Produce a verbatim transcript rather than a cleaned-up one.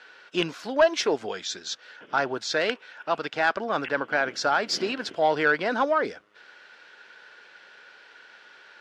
influential voices, I would say, up at the Capitol on the Democratic side. Steve, it's Paul here again. How are you?